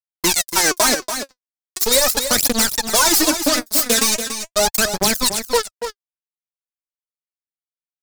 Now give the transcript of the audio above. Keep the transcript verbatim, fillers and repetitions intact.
So we asked the question, why is it important to study